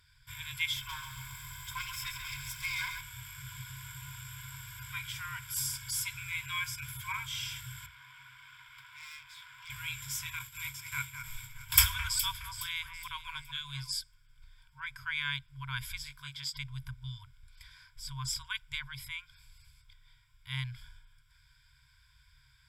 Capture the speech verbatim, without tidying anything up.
an additional twenty centimetres down. Make sure it's sitting there nice and flush, and you're ready to set up the next cut. So in the software, what I want to do is recreate what I physically just did with the board. So I select everything and